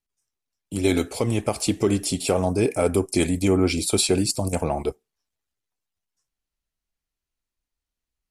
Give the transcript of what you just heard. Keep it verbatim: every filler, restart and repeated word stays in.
Il est le premier parti politique irlandais à adopter l'idéologie socialiste en Irlande.